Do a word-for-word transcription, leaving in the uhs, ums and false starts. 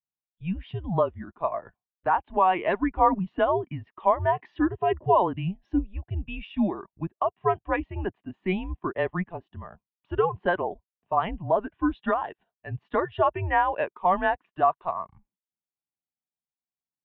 You should love your car. That's why every car we sell is CarMax certified quality, so you can be sure, with upfront pricing that's the same for every customer. So don't settle. Find love at first drive and start shopping now at CarMax dot com.